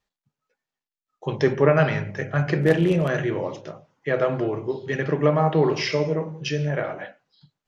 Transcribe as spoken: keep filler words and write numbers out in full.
Contemporaneamente anche Berlino è in rivolta e ad Amburgo viene proclamato lo sciopero generale.